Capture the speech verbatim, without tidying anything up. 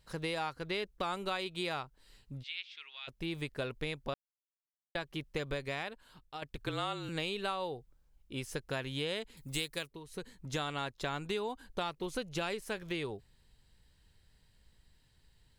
आखदे-आखदे तंग आई गेआ जे शुरुआती विकल्पें पर भरोसा कीते बगैर अटकलां नेईं लाओ। इस करियै जेकर तुस जाना चांह्‌दे ओ तां तुस जाई सकदे ओ।